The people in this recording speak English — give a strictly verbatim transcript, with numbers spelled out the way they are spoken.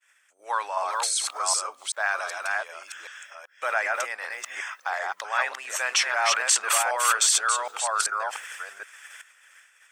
warlocks was a bad idea, but I didn't. I blindly ventured out into the forest. They're all part of it.